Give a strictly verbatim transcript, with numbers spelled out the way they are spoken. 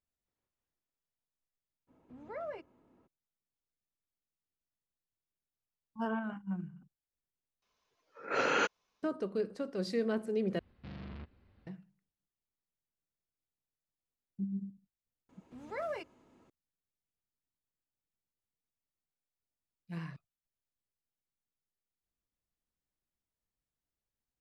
Really?ああ、ちょっとく、ちょっと週末にみたいな。うん。Really? あ